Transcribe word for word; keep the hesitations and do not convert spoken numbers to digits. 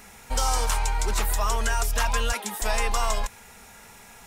With your phone out, snapping like you Fable.